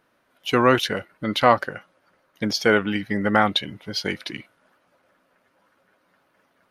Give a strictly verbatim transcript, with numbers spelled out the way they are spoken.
Jorota and Tarka, instead of leaving the mountain for safety.